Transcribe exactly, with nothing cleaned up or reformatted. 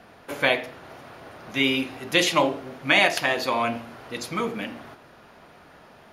effect the additional mass has on its movement.